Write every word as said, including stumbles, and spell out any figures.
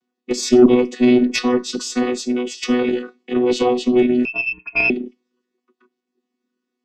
The single attained chart success in Australia and was also released